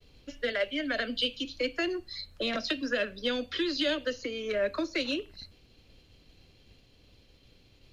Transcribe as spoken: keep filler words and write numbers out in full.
de la ville, Mme Jackie Clayton, et ensuite nous avions plusieurs de ses euh, conseillers.